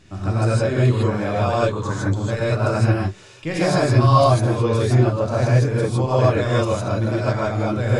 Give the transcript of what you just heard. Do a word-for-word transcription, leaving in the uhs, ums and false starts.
tällaisen yliurheilijan vaikutuksen, kun se teet tällaisen kesäisen haasteen, sulla oli siinä tuota esitys Polarin kellosta, että mitä kaikki on tehty.